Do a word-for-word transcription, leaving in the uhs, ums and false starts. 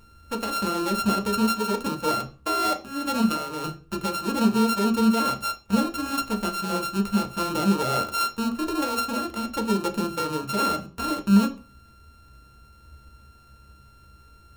Professionally, your small business was open for, but you didn't hire me because you didn't do anything else. World-class professionals you can't find anywhere. And for the girls who aren't actively looking for a new job, I admit